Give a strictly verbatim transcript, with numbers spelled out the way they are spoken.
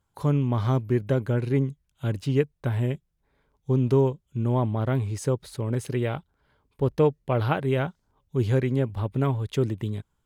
ᱡᱚᱠᱷᱚᱱ ᱢᱟᱦᱟᱵᱤᱨᱫᱟᱹᱜᱟᱲ ᱨᱤᱧ ᱟᱹᱨᱡᱤᱭᱮᱫ ᱛᱟᱦᱮᱸ ᱩᱱᱫᱚ ᱱᱚᱶᱟ ᱢᱟᱨᱟᱝ ᱦᱤᱥᱟᱹᱵ ᱥᱟᱬᱮᱥ ᱨᱮᱭᱟᱜ ᱯᱚᱛᱚᱵ ᱯᱟᱲᱦᱟᱜ ᱨᱮᱭᱟᱜ ᱩᱭᱦᱟᱹᱨ ᱤᱧᱮ ᱵᱷᱟᱵᱱᱟ ᱦᱚᱪᱚ ᱞᱤᱫᱤᱧᱟ ᱾